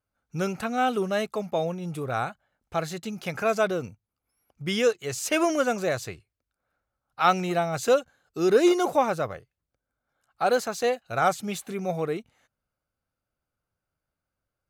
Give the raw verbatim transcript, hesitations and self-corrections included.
नोंथाङा लुनाय कम्पाउन्ड इनजुरआ फारसेथिं खेंख्रा जादों, बेयो एसेबो मोजां जायासै! आंनि राङासो ओरैनो खहा जाबाय, आरो सासे राजमिस्त्री महरै